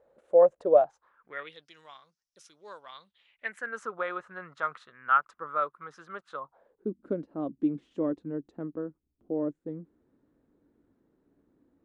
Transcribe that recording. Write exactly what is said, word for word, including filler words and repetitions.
forth to us where we had been wrong, if we were wrong, and send us away with an injunction not to provoke Missus Mitchell, who couldn't help being short in her temper, poor thing.